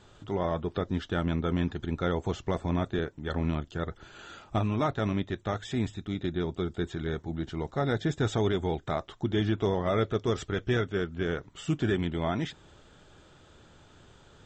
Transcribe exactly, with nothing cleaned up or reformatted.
a adoptat niște amendamente prin care au fost plafonate, iar uneori chiar anulate anumite taxe instituite de autoritățile publice locale. Acestea s-au revoltat cu degetul arătător spre pierderi de sute de milioane.